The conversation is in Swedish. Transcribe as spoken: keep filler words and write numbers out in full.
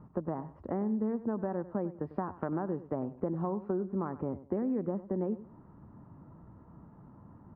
the best, and there's no better place to shop for Mother's Day than Whole Foods Market. They're your destination.